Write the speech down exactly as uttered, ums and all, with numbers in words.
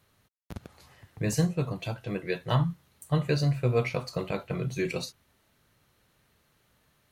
Wir sind für Kontakte mit Vietnam, und wir sind für Wirtschaftskontakte mit Südostasien.